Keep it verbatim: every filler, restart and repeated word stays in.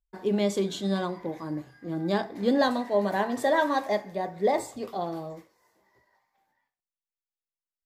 I-message nyo na lang po kami. Yun, yun lamang po. Maraming salamat at God bless you all.